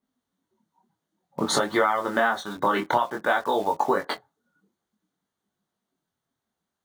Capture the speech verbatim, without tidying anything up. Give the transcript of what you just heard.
Looks like you're out of the Masters, buddy. Pop it back over, quick.